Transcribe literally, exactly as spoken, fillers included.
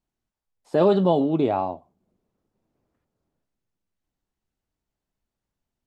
谁会这么无聊？